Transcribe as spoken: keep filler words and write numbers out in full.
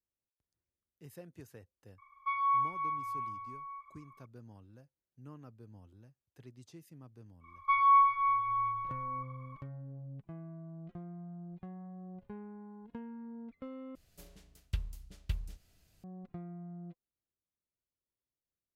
Esempio sette. Modo misolidio, quinta bemolle, nona bemolle, tredicesima bemolle.